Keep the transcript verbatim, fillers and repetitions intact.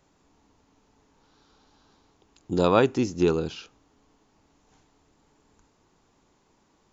давай ты сделаешь